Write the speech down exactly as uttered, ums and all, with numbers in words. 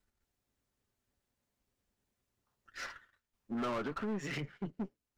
No, yo creo que sí.